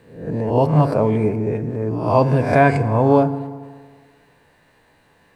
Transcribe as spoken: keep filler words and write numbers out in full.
لبطنك أو للعظم بتاعك إن هو